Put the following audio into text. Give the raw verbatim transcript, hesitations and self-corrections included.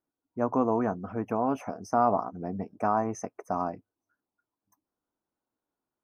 有個老人去左長沙灣永明街食齋